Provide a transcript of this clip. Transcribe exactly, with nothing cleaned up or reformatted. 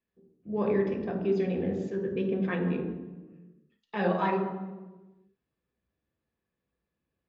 what your TikTok username is so that they can find you. Oh, I'm